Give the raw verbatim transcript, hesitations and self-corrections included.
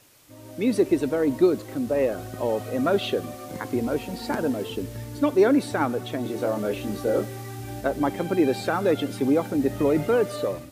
Music is a very good conveyor of emotion, happy emotion, sad emotion. It's not the only sound that changes our emotions though. At my company, The Sound Agency, we often deploy birdsong.